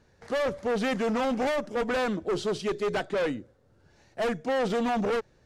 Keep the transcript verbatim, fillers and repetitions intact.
peuvent poser de nombreux problèmes aux sociétés d'accueil. Elles posent de nombreux